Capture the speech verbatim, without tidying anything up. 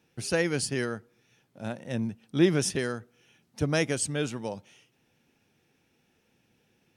or save us here uh, and leave us here to make us miserable.